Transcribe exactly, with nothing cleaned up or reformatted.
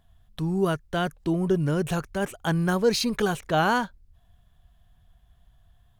तू आत्ता तोंड न झाकताच अन्नावर शिंकलास का?